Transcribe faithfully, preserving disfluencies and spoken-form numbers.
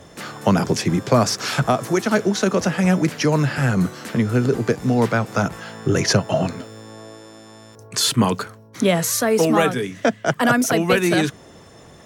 on Apple T V Plus, uh, for which I also got to hang out with Jon Hamm, and you'll hear a little bit more about that later on. Smug. Yeah, so smug. Already. And I'm so Already bitter. Is